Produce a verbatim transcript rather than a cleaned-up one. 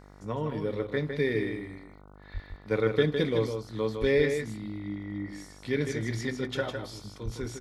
¿no? Y de repente, de repente los, los ves y quieren seguir siendo chavos. Entonces,